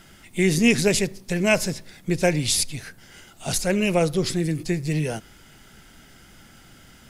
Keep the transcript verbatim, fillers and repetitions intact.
Из них, значит, тринадцать металлических, остальные воздушные винты деревянные.